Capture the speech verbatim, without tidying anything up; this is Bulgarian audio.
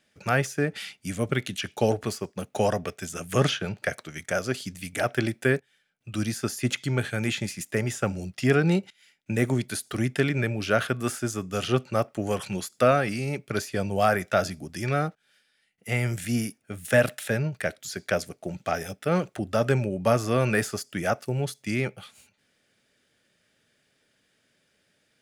петнайсет и въпреки, че корпусът на корабът е завършен, както ви казах, и двигателите, дори с всички механични системи са монтирани, неговите строители не можаха да се задържат над повърхността и през януари тази година Ем Ви Wertfen, както се казва компанията, подаде молба за несъстоятелност и